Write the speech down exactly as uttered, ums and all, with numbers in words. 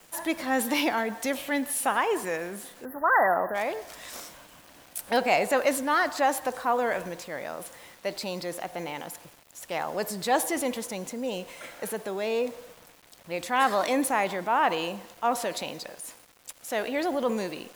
That's because they are different sizes. It's wild, right? Okay, so it's not just the color of materials that changes at the nanoscale. What's just as interesting to me is that the way they travel inside your body also changes. So here's a little movie